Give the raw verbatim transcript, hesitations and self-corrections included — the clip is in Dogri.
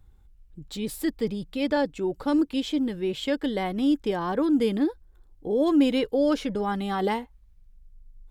जिस तरीके दा जोखम किश नवेशक लैने ई त्यार होंदे न, ओह् मेरे होश डुआने आह्‌ला ऐ।